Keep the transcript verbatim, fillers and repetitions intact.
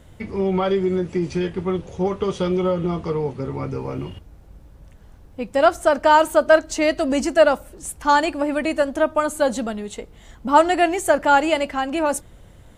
મારી વિનંતી છે કે પણ ખોટો સંગ્રહ ન કરવો ઘરમાં દવાનો। એક તરફ સરકાર સતર્ક છે તો બીજી તરફ સ્થાનિક વહીવટી તંત્ર પણ સજ્જ બન્યું છે। ભાવનગરની સરકારી અને ખાનગી હોસ્પિટલ